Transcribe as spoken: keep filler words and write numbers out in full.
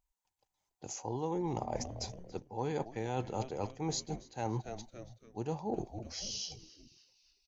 The following night, the boy appeared at the alchemist's tent with a hose.